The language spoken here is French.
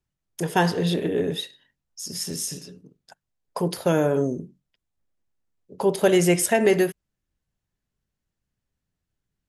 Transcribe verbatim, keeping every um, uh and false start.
Enfin, je, je- c'est- c'est- c'est- contre, euh, contre les extrêmes et de